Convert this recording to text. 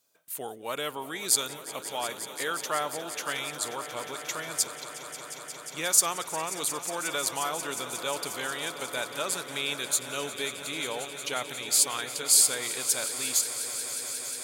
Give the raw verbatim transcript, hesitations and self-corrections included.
for whatever reason, applied air travel, trains, or public transit. Yes, Omicron was reported as milder than the Delta variant, but that doesn't mean it's no big deal. Japanese scientists say it's at least